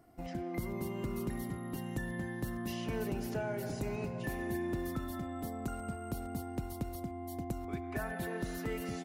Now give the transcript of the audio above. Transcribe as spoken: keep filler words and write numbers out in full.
Shooting star city. We come to six.